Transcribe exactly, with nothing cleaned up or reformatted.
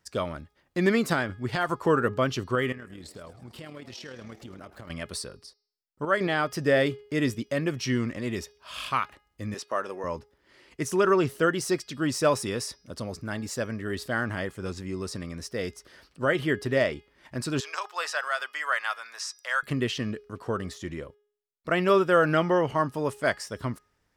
It's going. In the meantime, we have recorded a bunch of great interviews, though. We can't wait to share them with you in upcoming episodes. But right now, today, it is the end of June, and it is hot in this part of the world. It's literally thirty-six degrees Celsius. That's almost ninety-seven degrees Fahrenheit for those of you listening in the States, right here today. And so there's no place I'd rather be right now than this air-conditioned recording studio. But I know that there are a number of harmful effects that come